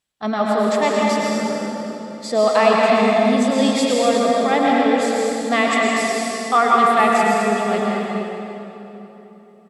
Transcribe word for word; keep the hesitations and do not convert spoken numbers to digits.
M L flow tracking system, so I can easily store the parameters, metrics, artifacts, including like